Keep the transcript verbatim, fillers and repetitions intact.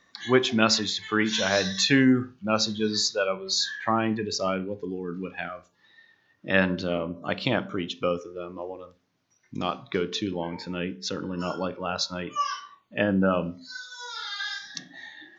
which message to preach. I had two messages that I was trying to decide what the Lord would have. And um, I can't preach both of them. I want to not go too long tonight, certainly not like last night. And um,